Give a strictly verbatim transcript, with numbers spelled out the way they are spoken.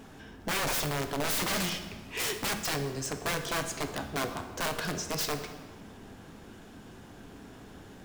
長くしまうと虫歯になっちゃうので、そこは気をつけた方がという感じでしょうか。